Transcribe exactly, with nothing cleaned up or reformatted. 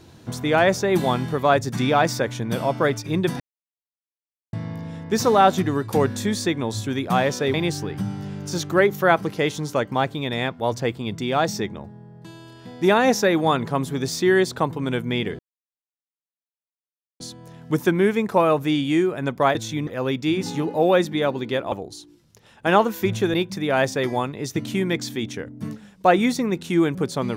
The I S A one provides a D I section that operates independently. This allows you to record two signals through the I S A simultaneously. This is great for applications like miking an amp while taking a D I signal. The I S A one comes with a serious complement of meters, with the moving coil V U and the bright L E Ds. You'll always be able to get ovals. Another feature that's unique to the I S A one is the Q mix feature. By using the Q inputs on the